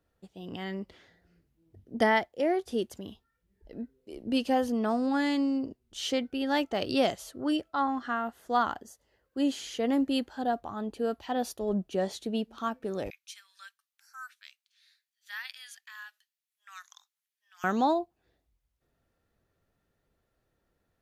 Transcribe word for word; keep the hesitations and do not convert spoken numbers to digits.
anything, and that irritates me because no one should be like that. Yes, we all have flaws. We shouldn't be put up onto a pedestal just to be popular, to look perfect. That is abnormal. Normal